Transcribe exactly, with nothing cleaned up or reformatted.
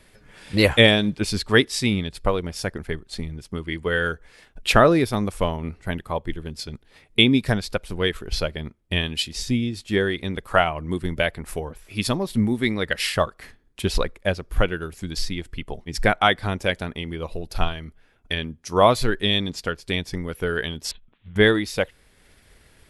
Yeah. And there's this great scene. It's probably my second favorite scene in this movie where Charlie is on the phone trying to call Peter Vincent. Amy kind of steps away for a second and she sees Jerry in the crowd moving back and forth. He's almost moving like a shark, just like as a predator through the sea of people. He's got eye contact on Amy the whole time and draws her in and starts dancing with her. And it's very sexual.